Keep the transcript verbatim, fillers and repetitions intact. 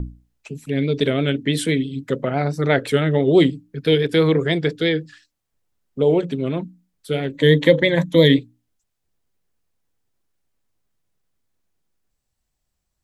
sufriendo tirado en el piso y, y capaz reacciona como, uy, esto, esto es urgente, esto es lo último, ¿no? O sea, ¿qué, qué opinas tú ahí?